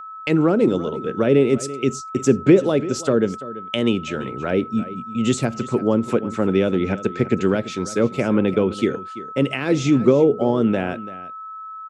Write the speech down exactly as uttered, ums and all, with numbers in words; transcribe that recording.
and running a little bit, right? And it's it's it's a bit like the start of any journey, right? You you just have to put one foot in front of the other. You have to pick a direction, say, okay, I'm going to go here. And as you go on that